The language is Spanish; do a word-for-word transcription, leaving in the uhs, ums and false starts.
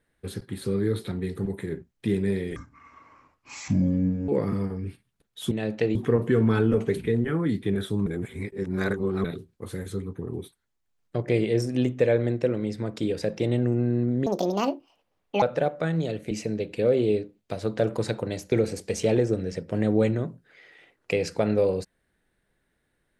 los episodios también como que tiene su, um, su, Final te su digo. propio malo pequeño y tienes un en, en largo, largo. O sea, eso es lo que me gusta. Ok, es literalmente lo mismo aquí. O sea, tienen un mi- criminal, lo atrapan y al fin dicen de que, oye, pasó tal cosa con esto y los especiales donde se pone bueno, que es cuando